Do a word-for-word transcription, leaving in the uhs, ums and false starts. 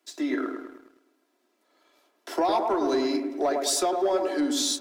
steer. Properly, like someone who's